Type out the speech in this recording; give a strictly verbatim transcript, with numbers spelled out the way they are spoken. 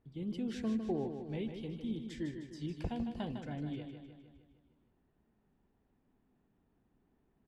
研究生部煤田地质及勘探专业。